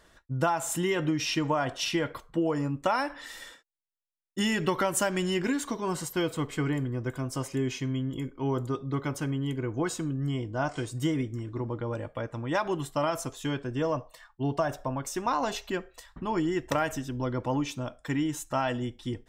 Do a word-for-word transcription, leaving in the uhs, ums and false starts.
до следующего чекпоинта. И до конца мини-игры, сколько у нас остается вообще времени до конца следующей мини... О, до, до конца мини-игры? восемь дней, да, то есть девять дней, грубо говоря. Поэтому я буду стараться все это дело лутать по максималочке, ну и тратить благополучно кристаллики.